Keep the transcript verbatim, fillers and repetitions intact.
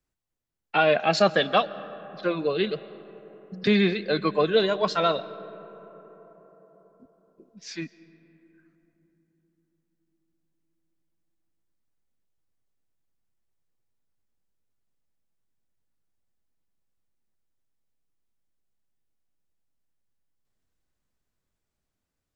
Ah, Has acertado. Es el cocodrilo. Sí, sí, sí, el cocodrilo de agua salada. Sí,